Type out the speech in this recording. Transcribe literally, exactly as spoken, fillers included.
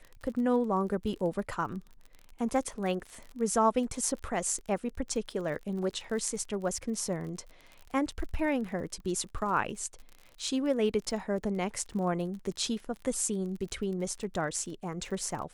could no longer be overcome, and at length, resolving to suppress every particular in which her sister was concerned, and preparing her to be surprised, she related to her the next morning the chief of the scene between Mister Darcy and herself.